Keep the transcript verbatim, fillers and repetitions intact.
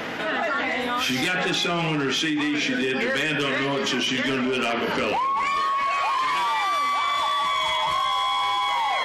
She got this song on her C D she did. The band don't know it, so she's going to do it a cappella.